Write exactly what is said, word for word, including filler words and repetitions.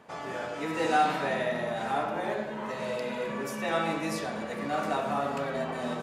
Yeah. If they love uh, hardware, they will stay only in this genre. They cannot love hardware and uh,